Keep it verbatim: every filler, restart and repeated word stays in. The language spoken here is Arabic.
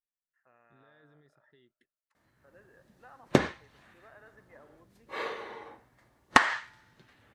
ف لازم يصحيك. فلازم لا انا صاحي بس بقى لازم يقومني.